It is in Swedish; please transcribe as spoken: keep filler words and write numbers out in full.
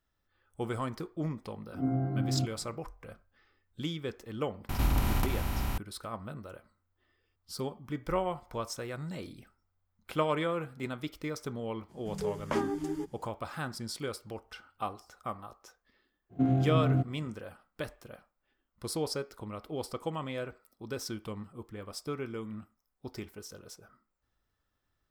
Och vi har inte ont om det, men vi slösar bort det. Livet är långt, du vet hur du ska använda det. Så bli bra på att säga nej. Klargör dina viktigaste mål och åtaganden och kapa hänsynslöst bort allt annat. Gör mindre, bättre. På så sätt kommer du att åstadkomma mer och dessutom uppleva större lugn och tillfredsställelse.